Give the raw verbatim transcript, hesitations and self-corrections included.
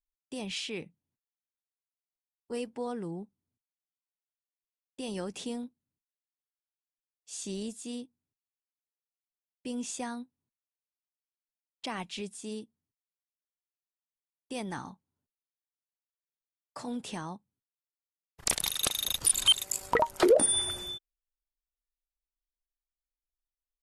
电视、微波炉、电油汀、洗衣机、冰箱、榨汁机、电脑、空调。